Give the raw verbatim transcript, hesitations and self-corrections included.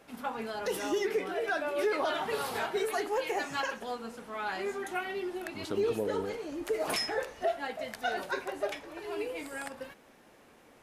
You probably let him go. You can let him go. You let him go. He's like, what the hell? Not to blow the surprise. We were trying even though we didn't. He was still winning, too. I did too. Because when he came around with the